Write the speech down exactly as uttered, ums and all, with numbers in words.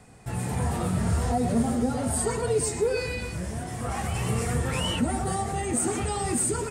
Hey, come on, guys. Somebody scream! Come on, make some noise. Somebody